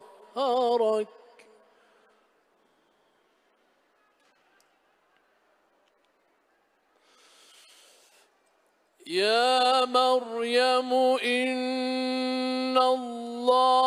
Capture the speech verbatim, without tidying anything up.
أرك يا مريم إن الله